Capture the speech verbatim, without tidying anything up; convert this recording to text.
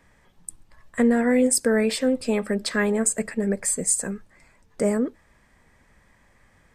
Another inspiration came from China's economic system, then.